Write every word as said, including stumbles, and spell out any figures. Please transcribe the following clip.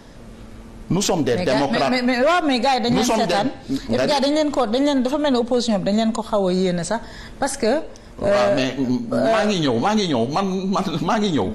nous sommes des mais démocrates mais mais waaw mais gars yi dañ leen seetaan et gars dañ leen ko dañ leen dafa mel ni opposition bi dañ leen ko xaw a yéene sax parce que. waaw mais maa ngi ñëw maa ngi ñëw man man maa ngi ñëw.